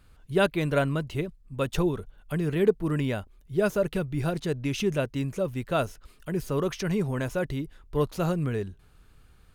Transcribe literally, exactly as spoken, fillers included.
या केंद्रांमध्ये बछौर आणि रेड पूर्णिया यासारख्या बिहारच्या देशी जातींचा विकास आणि संरक्षणही होण्यासाठी प्रोत्साहन मिळेल.